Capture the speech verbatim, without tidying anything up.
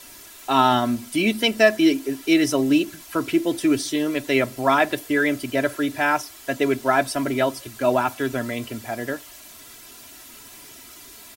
Um, do you think that the, it is a leap for people to assume if they have bribed Ethereum to get a free pass, that they would bribe somebody else to go after their main competitor?